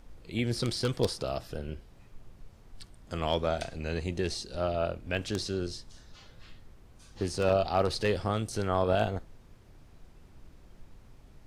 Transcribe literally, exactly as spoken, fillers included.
even some simple stuff and and all that. And then he just uh, mentions his his uh, out-of-state hunts and all that.